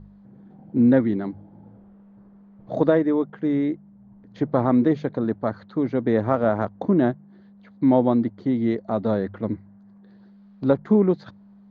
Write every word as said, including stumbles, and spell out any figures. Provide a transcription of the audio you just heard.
نه وینم. خدای دې وکړي چې په همدې شکل د پښتو ژبې هغه حقونه چې په ما باندې کېږي ادا یې کړم. له ټولو څخه